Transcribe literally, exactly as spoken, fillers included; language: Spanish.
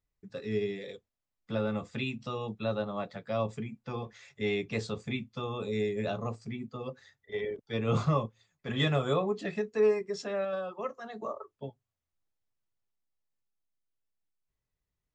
eh, plátano frito, plátano machacado frito, eh, queso frito, eh, arroz frito, eh, pero, pero yo no veo mucha gente que sea gorda en Ecuador, po.